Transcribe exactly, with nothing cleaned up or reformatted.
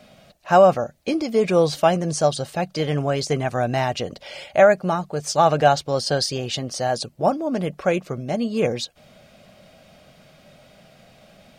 However, individuals find themselves affected in ways they never imagined. Eric Mock with Slava Gospel Association says one woman had prayed for many years